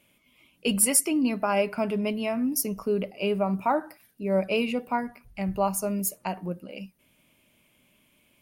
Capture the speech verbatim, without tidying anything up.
Existing nearby condominiums include Avon Park, EuroAsia Park and Blossoms at Woodley.